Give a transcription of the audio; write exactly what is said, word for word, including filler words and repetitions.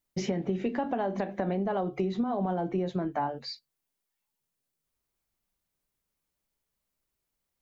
científica per al tractament de l'autisme o malalties mentals.